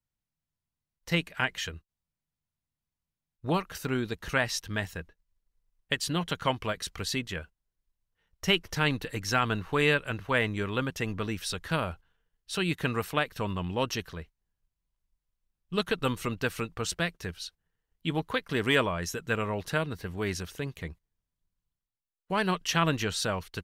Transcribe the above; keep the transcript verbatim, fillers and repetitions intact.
Take action. Work through the CREST method. It's not a complex procedure. Take time to examine where and when your limiting beliefs occur, so you can reflect on them logically. Look at them from different perspectives. You will quickly realize that there are alternative ways of thinking. Why not challenge yourself to